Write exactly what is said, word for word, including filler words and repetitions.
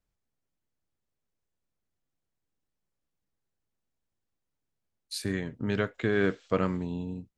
Sí, mira que para mí.